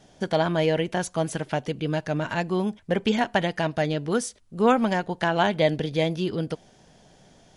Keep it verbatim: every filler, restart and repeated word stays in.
Setelah mayoritas konservatif di Mahkamah Agung berpihak pada kampanye Bush, Gore mengaku kalah dan berjanji untuk